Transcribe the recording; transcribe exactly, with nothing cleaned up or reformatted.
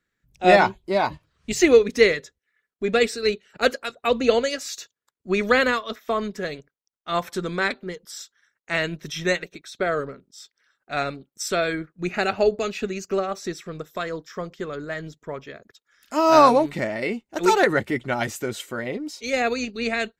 Um, yeah, yeah. You see what we did? We basically, I'd, I'll be honest, we ran out of funding after the magnets and the genetic experiments. Um, so we had a whole bunch of these glasses from the failed Trunculo Lens project. Oh, um, okay. I we, thought I recognized those frames. Yeah, we, we had